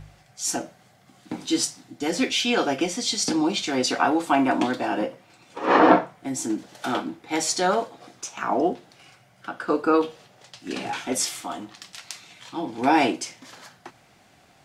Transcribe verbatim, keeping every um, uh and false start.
So just Desert Shield. I guess it's just a moisturizer. I will find out more about it. And some um, pesto towel. Hot cocoa. Yeah, it's fun. All right.